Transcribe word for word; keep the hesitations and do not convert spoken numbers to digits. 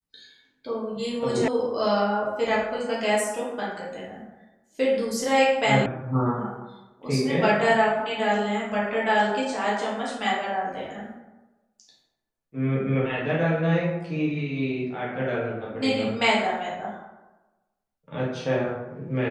तो ये हो जाए तो अ, फिर आपको इसका गैस स्टोव बंद कर देना है। फिर दूसरा एक पैन, अच्छा, हाँ, हाँ, ठीक उसमें है। बटर आपने डालना है, बटर डाल के चार चम्मच मैदा डाल देना है। म- मैदा डालना है कि आटा डालना नहीं नहीं, पड़ेगा? मैदा मैदा। अच्छा,